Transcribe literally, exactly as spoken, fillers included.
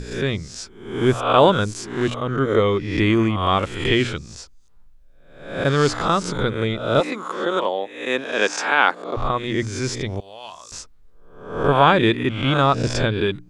things with elements which undergo daily modifications. And there is consequently nothing criminal in an attack upon the existing laws, provided it be not attended